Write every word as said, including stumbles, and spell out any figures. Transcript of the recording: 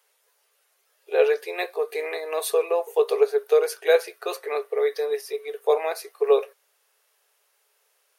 La retina contiene no solo fotorreceptores clásicos que nos permiten distinguir formas y color.